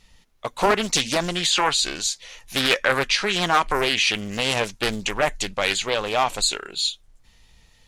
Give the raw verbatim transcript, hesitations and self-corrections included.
According to Yemeni sources, the Eritrean operation may have been directed by Israeli officers.